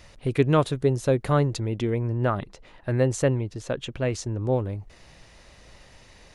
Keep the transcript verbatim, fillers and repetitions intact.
He could not have been so kind to me during the night, and then send me to such a place in the morning.